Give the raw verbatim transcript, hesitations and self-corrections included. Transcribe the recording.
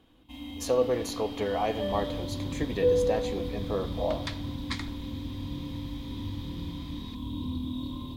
The celebrated sculptor Ivan Martos contributed a statue of Emperor Paul.